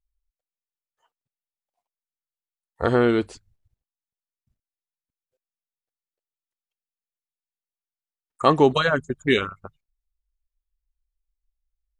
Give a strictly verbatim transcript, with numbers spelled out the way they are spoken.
Aha, evet. Kanka o bayağı kötü ya.